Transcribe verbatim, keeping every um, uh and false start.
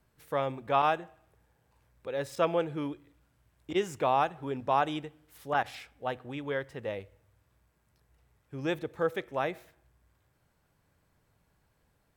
from God, but as someone who is God, who embodied flesh like we wear today, who lived a perfect life,